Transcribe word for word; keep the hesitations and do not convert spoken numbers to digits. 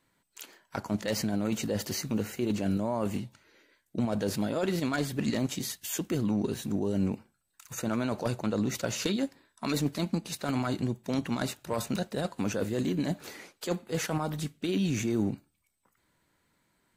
Acontece na noite desta segunda-feira, dia nove, uma das maiores e mais brilhantes superluas do ano. O fenômeno ocorre quando a luz está cheia, ao mesmo tempo em que está no, mais, no ponto mais próximo da Terra, como eu já havia lido, né? Que é, é chamado de perigeu.